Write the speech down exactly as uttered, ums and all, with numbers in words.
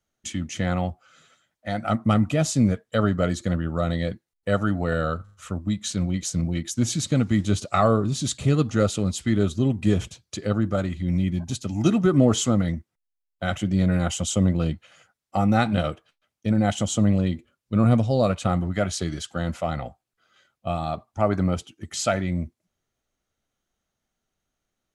YouTube channel. And I'm, I'm guessing that everybody's going to be running it everywhere for weeks and weeks and weeks. This is going to be just our, this is Caleb Dressel and Speedo's little gift to everybody who needed just a little bit more swimming after the International Swimming League. On that note, International Swimming League, we don't have a whole lot of time, but we got to say this grand final, uh, probably the most exciting